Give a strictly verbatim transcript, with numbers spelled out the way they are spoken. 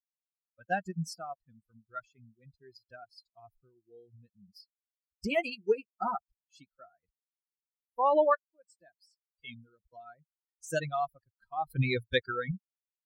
But that didn't stop him from brushing winter's dust off her wool mittens. "Danny, wait up!" she cried. "Follow our footsteps," came the reply, setting off a cacophony of bickering.